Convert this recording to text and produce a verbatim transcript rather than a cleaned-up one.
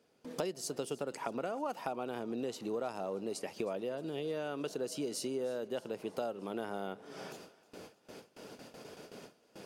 قضية السترة الحمراء واضحة معناها من الناس اللي وراها والناس اللي يحكيوا عليها أن هي مسألة سياسية داخلة في إطار معناها